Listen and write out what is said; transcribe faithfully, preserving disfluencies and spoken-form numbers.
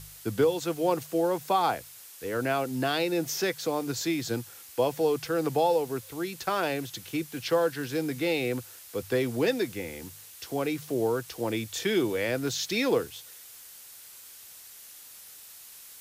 The Bills have won four of five. They are now nine and six on the season. Buffalo turned the ball over three times to keep the Chargers in the game, but they win the game twenty-four twenty-two. And the Steelers